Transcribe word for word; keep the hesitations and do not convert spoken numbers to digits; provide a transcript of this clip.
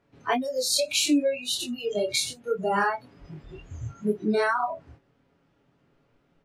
I know the six shooter used to be like super bad, but now